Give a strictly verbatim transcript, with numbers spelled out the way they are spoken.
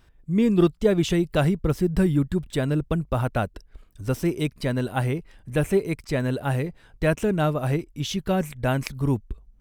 मी नृत्याविषयी काही प्रसिद्ध YouTube channel पण पाहतात जसे एक चॅनल आहे जसे एक चॅनल आहे त्याचं नाव आहे इशिकाज डान्स ग्रुप.